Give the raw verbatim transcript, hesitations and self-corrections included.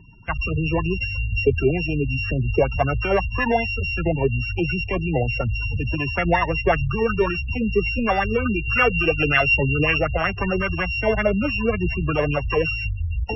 À partir d'aujourd'hui, cette onzième édition du Théâtre Amateur commence ce vendredi et jusqu'à dimanche. Et tous les Sanois reçoivent Gaulle dans le sprint final. Les clubs de l'agglomération lyonnaise apparaissent comme une adversaire à la mesure des footballeurs niortais.